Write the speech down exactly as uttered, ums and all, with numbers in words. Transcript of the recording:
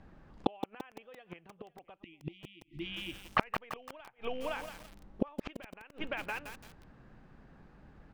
ก่อนหน้านี้ก็ยังเห็นทำตัวปกติดีดีใครจะไปรู้ล่ะรู้ล่ะว่าเขาคิดแบบนั้นคิดแบบนั้น